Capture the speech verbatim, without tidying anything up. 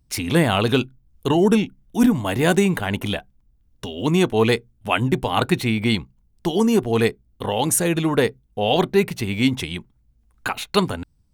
ചില ആളുകൾ റോഡിൽ ഒരു മര്യാദയും കാണിക്കില്ല, തോന്നിയ പോലെ വണ്ടി പാർക്ക് ചെയ്യുകയും തോന്നിയ പോലെ റോങ് സൈഡിലൂടെ ഓവർടേക്ക് ചെയ്യുകയും ചെയ്യും. കഷ്ടം തന്നെ!